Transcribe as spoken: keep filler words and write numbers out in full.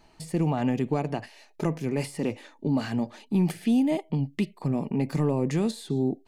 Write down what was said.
l'essere umano e riguarda proprio l'essere umano. Infine un piccolo necrologio su